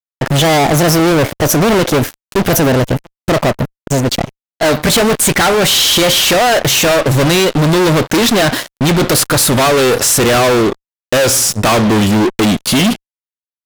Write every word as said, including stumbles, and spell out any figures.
вже зрозумілих процедурників і процедурників. Прокопи, зазвичай. Причому цікаво ще що, що вони минулого тижня нібито скасували серіал ес дабл ю ей ті,